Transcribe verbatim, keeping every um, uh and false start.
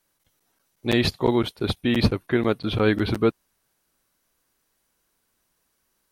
Neist kogustest piisab külmetushaiguse põdemist.